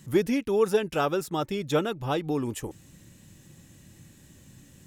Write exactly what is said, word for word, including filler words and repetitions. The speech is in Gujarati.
વિધિ ટૂર્સ એન્ડ ટ્રાવેલ્સમાંથી જનકભાઈ બોલું છું.